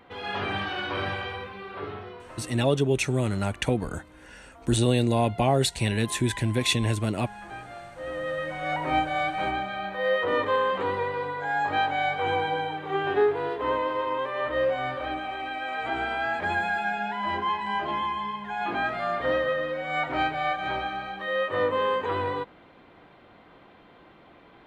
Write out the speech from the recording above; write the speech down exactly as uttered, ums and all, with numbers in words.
is ineligible to run in October. Brazilian law bars candidates whose conviction has been up.